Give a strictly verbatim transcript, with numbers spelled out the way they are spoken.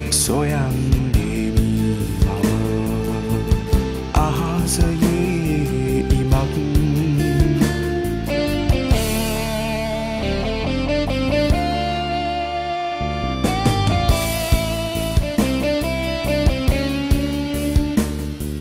소양님이 아하서의 이막